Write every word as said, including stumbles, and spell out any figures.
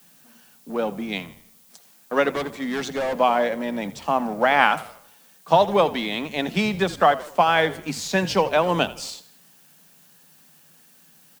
well-being. I read a book a few years ago by a man named Tom Rath called Well-Being, and he described five essential elements